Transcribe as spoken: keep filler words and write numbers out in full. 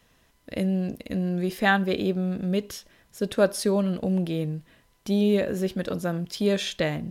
in, inwiefern wir eben mit Situationen umgehen, die sich mit unserem Tier stellen.